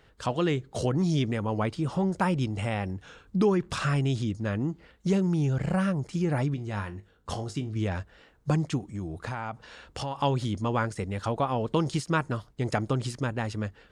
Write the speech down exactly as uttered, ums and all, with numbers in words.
เขาก็เลยขนหีบเนี่ยมาไว้ที่ห้องใต้ดินแทนโดยภายในหีบนั้นยังมีร่างที่ไร้วิญญาณของซินเวียบรรจุอยู่ครับพอเอาหีบมาวางเสร็จเนี่ยเขาก็เอาต้นคริสต์มาสเนาะยังจำต้นคริสต์มาสได้ใช่ไหม